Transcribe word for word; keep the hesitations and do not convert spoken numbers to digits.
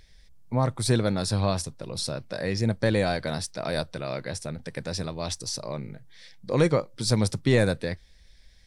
Markku Silvennoisen haastattelussa, että ei siinä peliaikana sitten ajattele oikeastaan, että ketä siellä vastassa on. Mutta oliko semmoista pientä, tiedä,